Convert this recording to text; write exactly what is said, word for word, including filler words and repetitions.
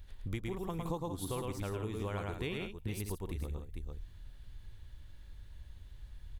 বিপুল সংখ্যক গোচৰ বিচাৰলৈ যোৱাৰ আগতে নিষ্পত্তি হয়।